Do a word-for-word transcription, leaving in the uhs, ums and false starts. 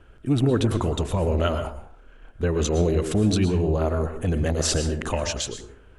It was more difficult to follow now. There was only a flimsy little ladder, and the men ascended cautiously.